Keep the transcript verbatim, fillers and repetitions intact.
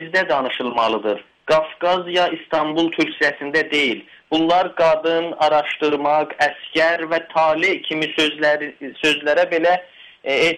bizdə danışılmalıdır. Qafqaz ya İstanbul türkçəsində deyil. Bunlar qadın, araşdırmaq, əskər və tale kimi sözlər, sözlərə belə e,